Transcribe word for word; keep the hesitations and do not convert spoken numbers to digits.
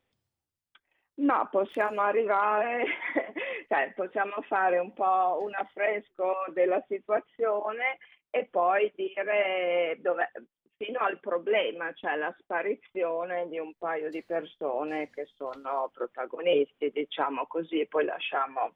No, possiamo arrivare, cioè possiamo fare un po' un affresco della situazione e poi dire dove, fino al problema, cioè la sparizione di un paio di persone che sono protagonisti, diciamo così, poi lasciamo